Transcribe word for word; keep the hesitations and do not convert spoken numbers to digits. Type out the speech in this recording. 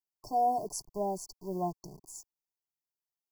Clara expressed reluctance.